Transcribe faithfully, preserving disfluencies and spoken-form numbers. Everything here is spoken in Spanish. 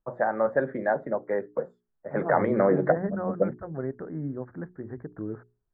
O sea, no es el final, sino que después es el No, camino y el no, ese camino no, no es tan bonito. Y Off, la experiencia que tuve